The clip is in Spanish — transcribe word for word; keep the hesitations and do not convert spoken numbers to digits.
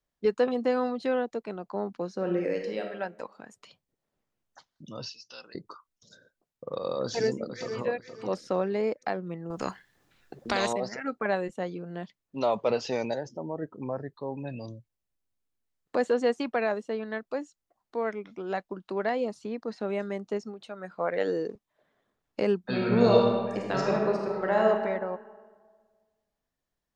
Yo también tengo mucho rato que no como pozole, de hecho ya me lo antojaste. No, sí está rico. Oh, sí Pero se me sí antojó. prefiero el pozole al menudo. ¿Para No, cenar o para desayunar? no, para desayunar está más rico, más rico un menudo. Pues, o sea, sí, para desayunar, pues, por la cultura y así, pues obviamente es mucho mejor el, el menudo. Estamos acostumbrados, pero